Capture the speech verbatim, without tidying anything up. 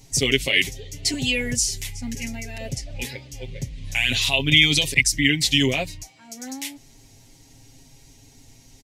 certified? Two years, something like that. Okay, okay. And how many years of experience do you have?